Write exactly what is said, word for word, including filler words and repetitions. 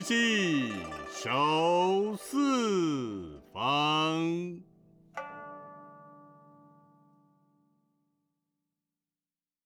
记守四方。